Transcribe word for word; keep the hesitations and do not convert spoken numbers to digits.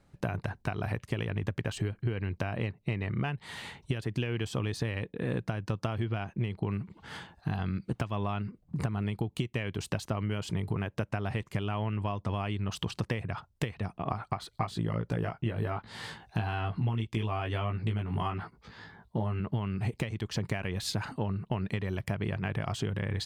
tällä hetkellä ja niitä pitäisi hyödyntää en, enemmän. Ja sitten löydös oli se, tai tota, hyvä niin kun, äm, tavallaan tämän niin kun kiteytys tästä on myös, niin kun, että tällä hetkellä on valtavaa innostusta tehdä, tehdä asioita ja, ja, ja ää, moni tilaaja on nimenomaan on, on kehityksen kärjessä, on, on edelläkävijä näiden asioiden